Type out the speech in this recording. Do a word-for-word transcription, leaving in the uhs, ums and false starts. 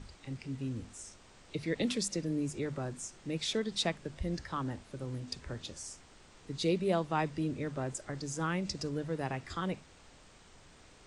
and convenience. If you're interested in these earbuds, make sure to check the pinned comment for the link to purchase. The J B L Vibe Beam earbuds are designed to deliver that iconic